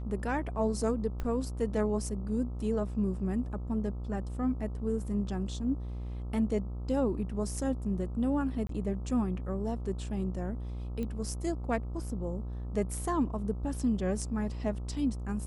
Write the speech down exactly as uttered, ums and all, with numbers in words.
The guard also deposed that there was a good deal of movement upon the platform at Willesden Junction, and that though it was certain that no one had either joined or left the train there, it was still quite possible that some of the passengers might have changed